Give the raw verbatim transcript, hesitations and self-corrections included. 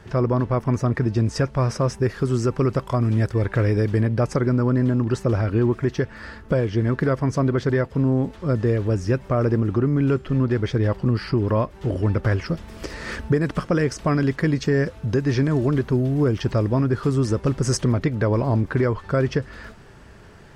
طالبانو په افغانستان کې د جنسیت په اساس د ښځو ځپلو ته قانونیت ورکړی دی. بنت دا څرګندونه نن وروسته له هغه وکړي چې په ژنیو کې د افغانستان د بشري حقوقو د وضعیت په اړه د ملګرو ملتونو د بشري حقوقو شورا غونډه پیل شو. بنت په خپل ایکس باندې لیکلي چې د ژنیو غونډه ته وویل چې طالبانو د ښځو ځپل په سیستماتیک ډول عام کړی او ښکاري چې